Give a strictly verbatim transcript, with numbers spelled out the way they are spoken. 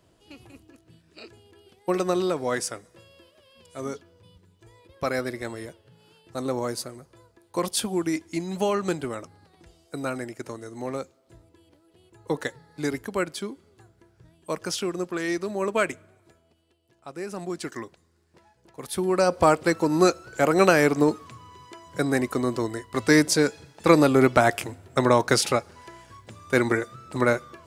വളരെ നല്ല വോയിസാണ്, അത് പറയാതിരിക്കാൻ വയ്യ. നല്ല വോയിസാണ്. കുറച്ചുകൂടി ഇൻവോൾവ്മെൻറ്റ് വേണം എന്നാണ് എനിക്ക് തോന്നിയത്. മോള് ഓക്കെ ലിറിക്ക് പഠിച്ചു, ഓർക്കസ്ട്ര ഇവിടുന്ന് പ്ലേ ചെയ്തു, മോള് പാടി, അതേ സംഭവിച്ചിട്ടുള്ളൂ. കുറച്ചുകൂടെ ആ പാട്ടിലേക്ക് ഒന്ന് ഇറങ്ങണമായിരുന്നു എന്നെനിക്കൊന്നും തോന്നി. പ്രത്യേകിച്ച് ഇത്ര നല്ലൊരു ബാക്കിങ് നമ്മുടെ ഓർക്കസ്ട്ര തരുമ്പോൾ, നമ്മുടെ